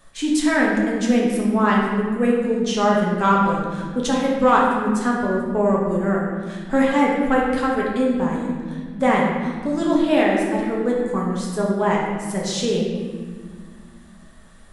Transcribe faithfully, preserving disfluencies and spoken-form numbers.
She turned and drank some wine from the great gold jarvan goblet which I had brought from the temple of Borobudur, her head quite covered in by it. Then, the little hairs at her lip corners still wet, said she,